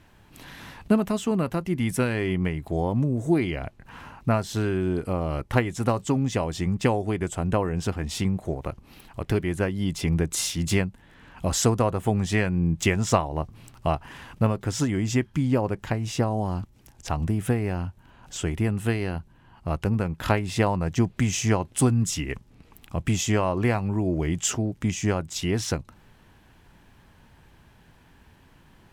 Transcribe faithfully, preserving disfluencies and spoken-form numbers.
那么他说呢，他弟弟在美国牧会啊，那是呃，他也知道中小型教会的传道人是很辛苦的啊，特别在疫情的期间啊，收到的奉献减少了啊。那么可是有一些必要的开销啊，场地费啊、水电费啊啊等等开销呢，就必须要遵节啊，必须要量入为出，必须要节省。